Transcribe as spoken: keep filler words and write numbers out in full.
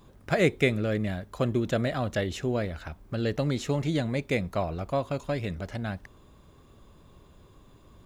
พระเอกเก่งเลยเนี่ยคนดูจะไม่เอาใจช่วยอะครับมันเลยต้องมีช่วงที่ยังไม่เก่งก่อนแล้วก็ค่อยๆเห็นพัฒนา